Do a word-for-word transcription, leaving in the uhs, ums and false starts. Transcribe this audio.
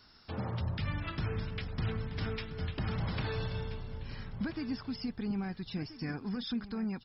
В этой дискуссии принимают участие в Вашингтоне